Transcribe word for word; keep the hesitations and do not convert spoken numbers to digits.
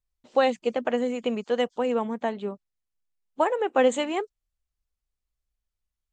Pues, ¿qué te parece si te invito después y vamos a tal yo? Bueno, me parece bien.